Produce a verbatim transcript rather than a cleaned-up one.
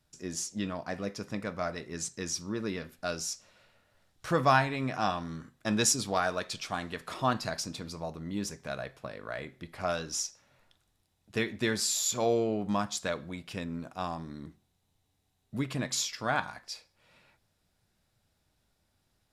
is, you know, I'd like to think about it is, is really as providing, um, and this is why I like to try and give context in terms of all the music that I play, right? Because there, there's so much that we can, um, we can extract